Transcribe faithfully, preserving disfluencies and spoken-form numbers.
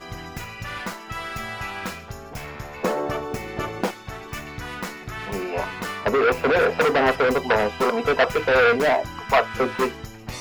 Iya, tapi seru, seru banget sih untuk bahas film itu, tapi kayaknya waktu